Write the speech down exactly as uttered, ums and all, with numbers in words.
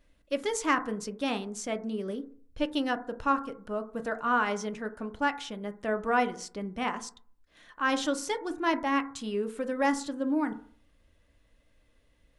"If this happens again," said Neelie, picking up the pocketbook with her eyes and her complexion at their brightest and best, "I shall sit with my back to you for the rest of the morning."